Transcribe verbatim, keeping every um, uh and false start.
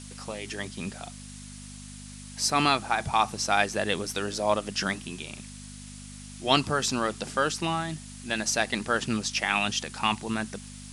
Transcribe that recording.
the clay drinking cup. Some have hypothesized that it was the result of a drinking game. One person wrote the first line, then a second person was challenged to complement the